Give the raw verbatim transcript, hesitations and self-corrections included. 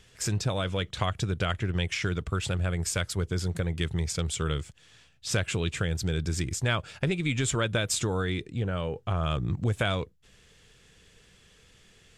until I've like talked to the doctor to make sure the person I'm having sex with isn't going to give me some sort of sexually transmitted disease. Now, I think if you just read that story, you know, um, without